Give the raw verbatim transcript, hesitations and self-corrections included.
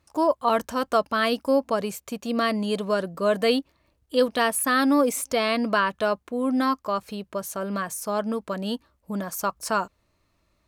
यसको अर्थ तपाईँको परिस्थितिमा निर्भर गर्दै एउटा सानो स्ट्यान्डबाट पूर्ण कफी पसलमा सर्नु पनि हुन सक्छ।